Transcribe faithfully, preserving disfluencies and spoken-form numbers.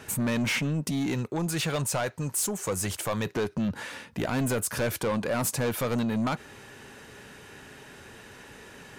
Menschen, die in unsicheren Zeiten Zuversicht vermittelten. Die Einsatzkräfte und Ersthelferinnen in Magdeburg